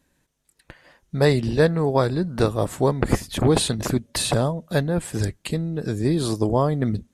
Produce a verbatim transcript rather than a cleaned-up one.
Ma yella nuɣal-d ɣef wamek tettwassen tuddsa, ad naf dakken d iẓeḍwa i nmett.